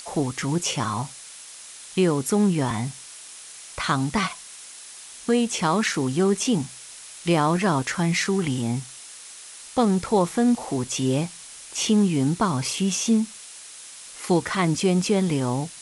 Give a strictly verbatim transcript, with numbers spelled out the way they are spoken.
虎竹桥，柳宗元。唐代。危桥属幽静，缭绕穿疏林。迸拓分苦节，青云抱虚心。俯看涓涓流，